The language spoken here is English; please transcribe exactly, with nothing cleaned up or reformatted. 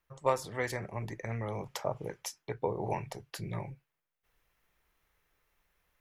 What was written on the emerald tablet? The boy wanted to know.